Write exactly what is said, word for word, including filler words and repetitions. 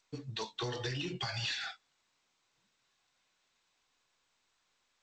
doctor Delio Panizza.